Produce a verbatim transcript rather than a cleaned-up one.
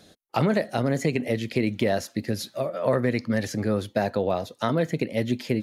I'm gonna I'm gonna take an educated guess because Ayurvedic medicine goes back a while. So I'm gonna take an educated